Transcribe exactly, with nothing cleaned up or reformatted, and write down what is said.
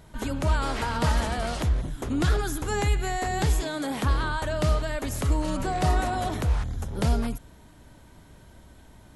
You're wild. Mama's baby's in the heart of every schoolgirl. Let me